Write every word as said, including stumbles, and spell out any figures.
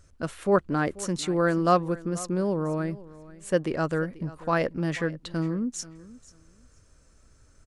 "A fortnight since you were in love with Miss Milroy," said the other in quiet, measured tones.